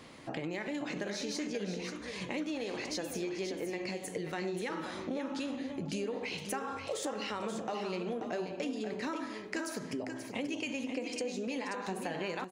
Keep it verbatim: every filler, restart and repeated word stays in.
يعني غير واحد الرشيشه ديال الملح. عندي هنا واحد الشاسيه ديال نكهه الفانيليا، ممكن ديروا حتى قشر الحامض او الليمون او اي نكهه كتفضلوا. عندي كذلك كنحتاج ملعقه صغيره